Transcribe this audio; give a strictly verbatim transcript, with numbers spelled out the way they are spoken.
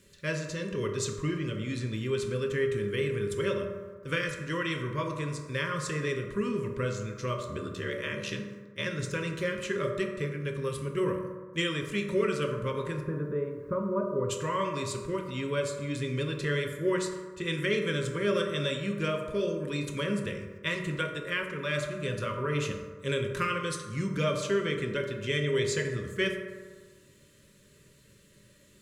Hesitant or disapproving of using the U S military to invade Venezuela, the vast majority of Republicans now say they'd approve of President Trump's military action and the stunning capture of dictator Nicolas Maduro. Nearly three-quarters of Republicans say that they somewhat or strongly support the U S using military force to invade Venezuela in a YouGov poll released Wednesday and conducted after last weekend's operation. In an Economist YouGov survey conducted January second to the fifth,